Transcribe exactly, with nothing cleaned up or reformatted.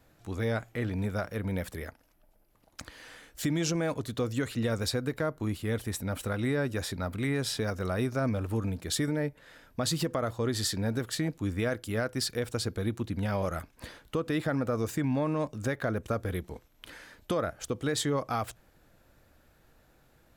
σπουδαία Ελληνίδα ερμηνεύτρια. Θυμίζουμε ότι το δύο χιλιάδες έντεκα, που είχε έρθει στην Αυστραλία για συναυλίες σε Αδελαΐδα, Μελβούρνη και Σίδνεϊ, μας είχε παραχωρήσει συνέντευξη που η διάρκεια της έφτασε περίπου τη μια ώρα. Τότε είχαν μεταδοθεί μόνο δέκα λεπτά περίπου. Τώρα, στο πλαίσιο αυτό